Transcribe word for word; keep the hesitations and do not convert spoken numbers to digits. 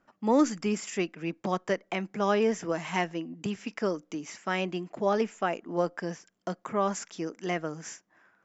Most districts reported employers were having difficulties finding qualified workers across skill levels.